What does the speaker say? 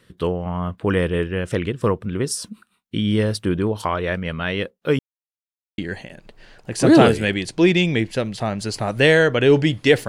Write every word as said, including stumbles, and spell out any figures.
og polerer felger, forhåpentligvis. I studio har jeg med meg øy. Your hand. Like sometimes really? Maybe it's bleeding, maybe sometimes it's not there, but it will be different.